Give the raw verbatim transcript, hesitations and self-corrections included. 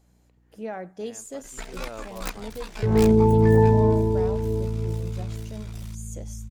Giardiasis is transmitted through the oral route with the ingestion of cysts.